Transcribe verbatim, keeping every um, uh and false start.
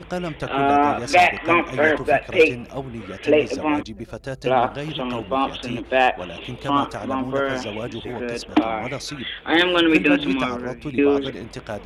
لم تكن لدي سابقا أي فكرة أو نية للزواج بفتاة غير قومية، ولكن كما تعلمون فالزواج هو قسمة ونصيب. بالبدء تعرضت لبعض الانتقادات